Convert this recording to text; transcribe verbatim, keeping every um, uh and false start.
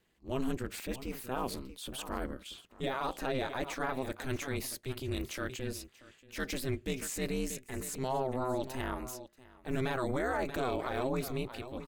one hundred fifty thousand subscribers. Yeah, I'll tell you, I travel the country speaking in churches, churches in big cities and small rural towns. And no matter where I go, I always meet people